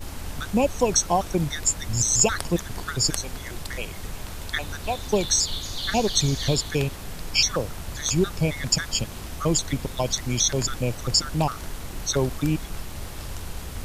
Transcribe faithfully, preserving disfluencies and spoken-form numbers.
Netflix often gets exactly the criticism you paid. And the Netflix attitude has been, sure, because you're paying attention. Most people watching these shows on Netflix are not. So we